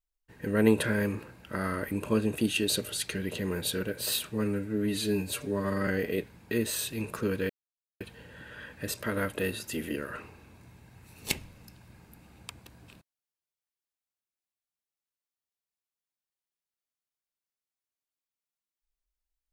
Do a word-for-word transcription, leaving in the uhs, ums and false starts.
and running time are important features of a security camera, so that's one of the reasons why it is included as part of this D V R.